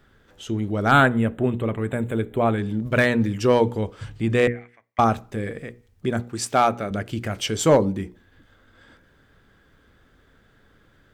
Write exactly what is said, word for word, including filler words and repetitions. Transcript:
sui guadagni, appunto la proprietà intellettuale, il brand, il gioco, l'idea fa parte, viene acquistata da chi caccia i soldi.